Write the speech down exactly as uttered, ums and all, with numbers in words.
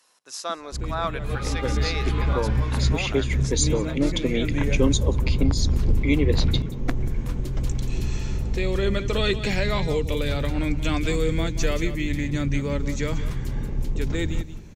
The sun was clouded for six days because Associate Professor of Anatomy, Johns Hopkins University. ਤੇ ਉਰੇ ਮਿੱਤਰੋ ਇੱਕ ਹੈਗਾ ਹੋਟਲ ਯਾਰ ਹੁਣ ਜਾਂਦੇ ਹੋਏ ਮੈਂ ਚਾਹ ਵੀ ਪੀ ਲਈ ਜਾਂਦੀ ਵਾਰ ਦੀ ਚਾਹ ਜੱਦੇ ਦੀ